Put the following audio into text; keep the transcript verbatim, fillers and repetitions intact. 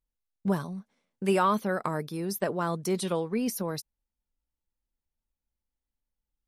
Well, the author argues that while digital resources